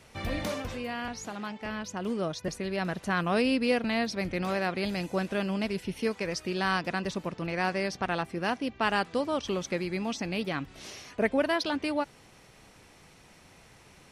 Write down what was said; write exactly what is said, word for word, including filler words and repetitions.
Buenos días, Salamanca. Saludos de Silvia Merchan. Hoy, viernes veintinueve de abril, me encuentro en un edificio que destila grandes oportunidades para la ciudad y para todos los que vivimos en ella. ¿Recuerdas la antigua